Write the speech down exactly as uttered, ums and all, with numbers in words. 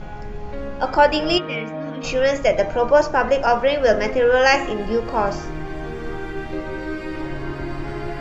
Accordingly, there is no assurance that the proposed public offering will materialize in due course.